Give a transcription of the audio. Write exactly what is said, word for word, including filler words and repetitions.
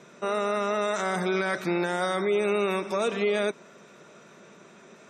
أهلكنا من قرية